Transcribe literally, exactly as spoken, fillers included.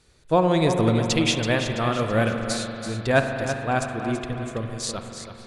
Following is the lamentation of Antigone over Oedipus, when death has at last relieved him from his suffering.